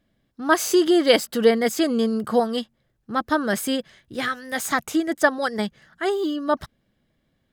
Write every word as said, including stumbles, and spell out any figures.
ꯃꯁꯤꯒꯤ ꯔꯦꯁꯇꯣꯔꯦꯟꯠ ꯑꯁꯤ ꯅꯤꯟ ꯈꯣꯡꯏ, ꯃꯐꯝ ꯑꯁꯤ ꯌꯥꯝꯅ ꯁꯥꯊꯤꯅ ꯆꯃꯣꯠꯅꯩ, ꯑꯩ ꯃꯐꯝ